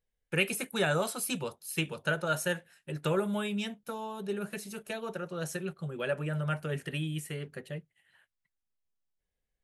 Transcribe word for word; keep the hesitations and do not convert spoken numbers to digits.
Pero hay que ser cuidadoso, sí, pues, sí, pues trato de hacer el, todos los movimientos de los ejercicios que hago, trato de hacerlos como igual apoyando más todo el tríceps, ¿cachai?